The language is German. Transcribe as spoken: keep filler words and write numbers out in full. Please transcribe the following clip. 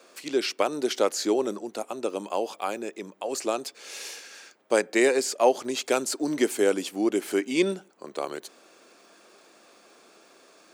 viele spannende Stationen, unter anderem auch eine im Ausland, bei der es auch nicht ganz ungefährlich wurde für ihn und damit